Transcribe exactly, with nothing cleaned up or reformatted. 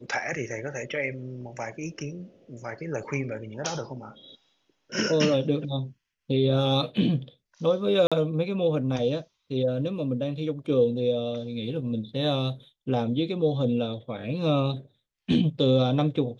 cụ thể thì thầy có thể cho em một vài cái ý kiến, một vài cái lời khuyên về những cái đó được không ạ? Ồ, rồi được rồi. Thì ờ, đối với ờ, mấy cái mô hình này á thì ờ, nếu mà mình đang thi trong trường thì, ờ, thì nghĩ là mình sẽ ờ, làm với cái mô hình là khoảng ờ, từ năm mươi học